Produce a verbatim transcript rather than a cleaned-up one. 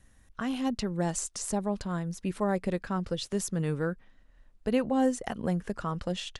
I had to rest several times before I could accomplish this maneuver, but it was at length accomplished.